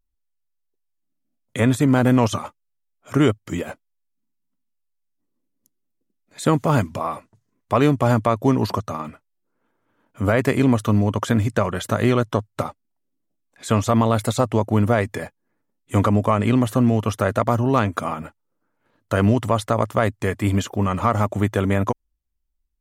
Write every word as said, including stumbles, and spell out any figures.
Ensimmäinen osa. Ryöppyjä. Se on pahempaa. Paljon pahempaa kuin uskotaan. Väite ilmastonmuutoksen hitaudesta ei ole totta. Se on samanlaista satua kuin väite, jonka mukaan ilmastonmuutosta ei tapahdu lainkaan, tai muut vastaavat väitteet ihmiskunnan harhakuvitelmien